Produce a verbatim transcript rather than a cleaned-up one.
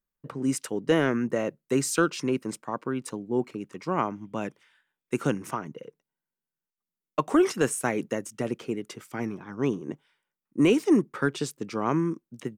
Police told them that they searched Nathan's property to locate the drum, but they couldn't find it. According to the site that's dedicated to finding Irene, Nathan purchased the drum the